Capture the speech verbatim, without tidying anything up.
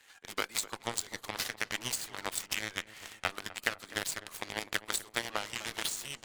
Ribadisco cose che conoscete benissimo e non si chiede, hanno dedicato diversi approfondimenti a questo tema, irreversibili.